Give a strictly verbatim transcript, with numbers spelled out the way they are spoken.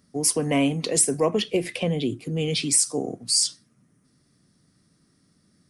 schools were named as the Robert F. Kennedy Community Schools.